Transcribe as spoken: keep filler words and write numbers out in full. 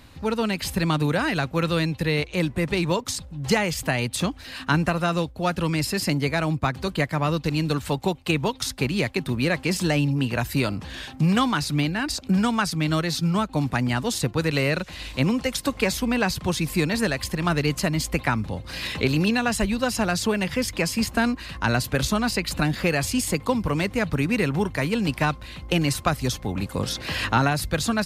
El acuerdo en Extremadura, el acuerdo entre el P P y Vox, ya está hecho. Han tardado cuatro meses en llegar a un pacto que ha acabado teniendo el foco que Vox quería que tuviera, que es la inmigración. No más menas, no más menores no acompañados, se puede leer en un texto que asume las posiciones de la extrema derecha en este campo. Elimina las ayudas a las O N Ges que asistan a las personas extranjeras y se compromete a prohibir el burka y el niqab en espacios públicos. A las personas